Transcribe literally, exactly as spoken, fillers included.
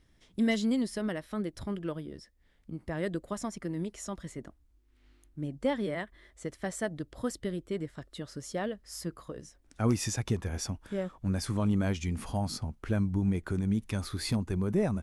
Imaginez, nous sommes à la fin des Trente Glorieuses, une période de croissance économique sans précédent. Mais derrière, cette façade de prospérité des fractures sociales se creuse. Ah oui, c'est ça qui est intéressant. Yeah. On a souvent l'image d'une France en plein boom économique insouciante et moderne,